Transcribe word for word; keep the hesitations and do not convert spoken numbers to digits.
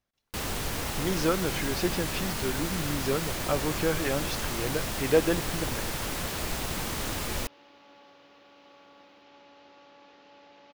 Misonne fut le septième fils de Louis Misonne, avocat et industriel, et d'Adèle Cuillermer.